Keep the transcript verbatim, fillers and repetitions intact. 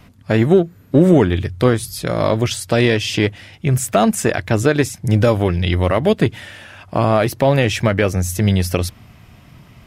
а его уволили. То есть вышестоящие инстанции оказались недовольны его работой. Исполняющим обязанности министра